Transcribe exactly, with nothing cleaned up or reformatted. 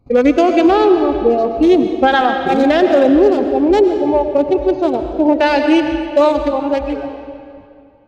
¿Te lo vi todo quemado? Pero sí, paraba, caminando, desnudo, caminando como cualquier persona. Se juntaba aquí, todos se juntaba aquí.